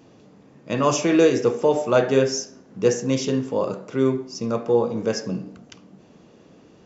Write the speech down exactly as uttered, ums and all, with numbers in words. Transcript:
and Australia is the fourth largest destination for accrue Singapore investment